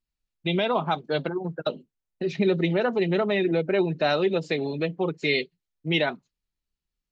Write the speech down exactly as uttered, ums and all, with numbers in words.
Primero, ajá, lo he preguntado. Es que lo primero, primero me lo he preguntado y lo segundo es porque, mira,